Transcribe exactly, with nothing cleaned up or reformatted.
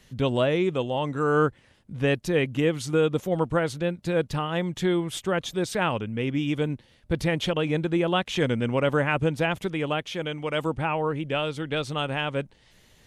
delay, the longer that uh, gives the, the former president uh, time to stretch this out and maybe even potentially into the election, and then whatever happens after the election and whatever power he does or does not have it